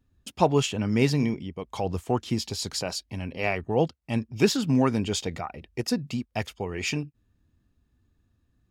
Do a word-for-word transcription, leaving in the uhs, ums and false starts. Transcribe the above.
published an amazing new ebook called The Four Keys to Success in an A I World. And this is more than just a guide. It's a deep exploration